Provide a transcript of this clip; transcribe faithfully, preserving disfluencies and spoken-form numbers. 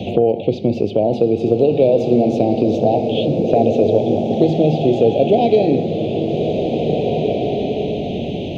for Christmas as well. So this is a little girl sitting on Santa's lap. Santa says, "What do you want for Christmas?" She says, "A dragon."